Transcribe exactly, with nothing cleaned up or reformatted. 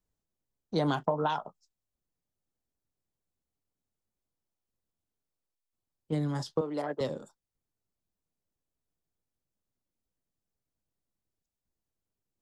Y es más poblado. Y el más poblado.